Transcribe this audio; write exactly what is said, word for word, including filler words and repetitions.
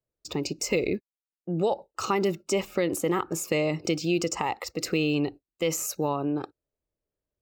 twenty-two. What kind of difference in atmosphere did you detect between this one